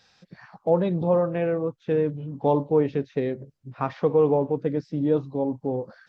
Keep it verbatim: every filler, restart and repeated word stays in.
অনেক ধরনের হচ্ছে গল্প এসেছে, হাস্যকর গল্প থেকে সিরিয়াস গল্প,